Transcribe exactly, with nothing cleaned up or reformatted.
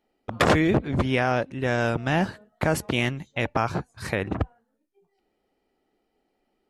Bru via la mer Caspienne et par Chelle.